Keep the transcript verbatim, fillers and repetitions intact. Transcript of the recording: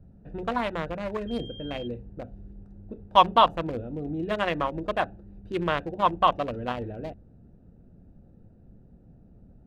มึงก็ไลน์มาก็ได้เว้ยไม่เห็นจะเป็นไรเลยแบบกูพร้อมตอบเสมอมึงมีเรื่องอะไรเมามึงก็แบบพิมพ์มากูก็พร้อมตอบตลอดเวลาอยู่แล้วแหละ